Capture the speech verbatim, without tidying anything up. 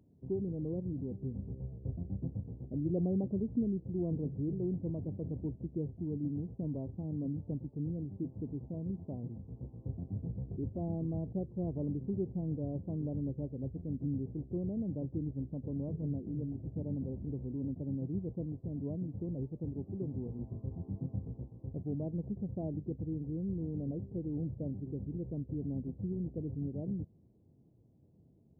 Foa manao ary ny lohateny. Alila may makalesina ny filohan'ny Rajoelina hoy ny mpamafapaka politika Soalimosy mba ahafahany mamita ampitoniana ny setrotra-piasany faharoa. Efa mahatratra valo ambin'ny folo ireo tranga fanolanana zaza latsaky ny dimy ambin'ny folo taona nandalo teo anivon'ny fampanoavana eny amin'ny fisarana ambaratonga voalohany Antananarivo hatramin'ny Sandoany ny taona efatra amby roapolo amby roa arivo. Voamarina kosa fa alika pirenireny no nanaikitra ireo omby tany Brigaville tamin'ny herinandro ity io ny Kale Generaly